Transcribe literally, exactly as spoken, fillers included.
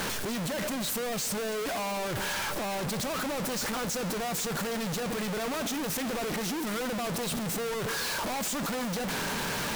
The objectives for us today are uh, to talk about this concept of officer-created jeopardy, but I want you to think about it because you've heard about this before. Officer-created jeopardy.